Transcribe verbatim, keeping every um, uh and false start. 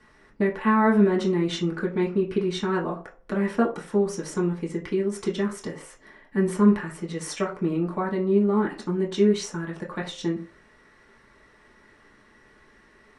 No power of imagination could make me pity Shylock, but I felt the force of some of his appeals to justice, and some passages struck me in quite a new light on the Jewish side of the question.